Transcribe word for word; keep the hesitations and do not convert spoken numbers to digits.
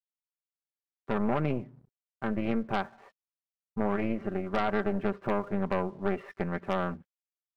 their money and the impact more easily rather than just talking about risk and return.